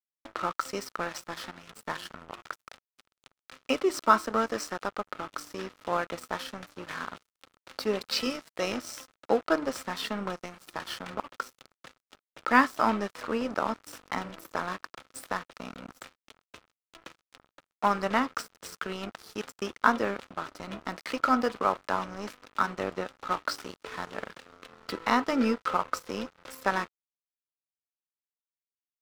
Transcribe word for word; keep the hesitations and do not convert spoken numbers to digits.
proxies for a session in SessionBox. It is possible to set up a proxy for the sessions you have. To achieve this, open the session within SessionBox. Press on the three dots and select Settings. On the next screen, hit the Other button and click on the drop-down list under the Proxy header. To add a new proxy, select